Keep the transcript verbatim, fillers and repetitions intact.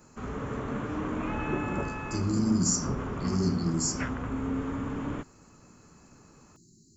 Ты не лиса, я не лиса.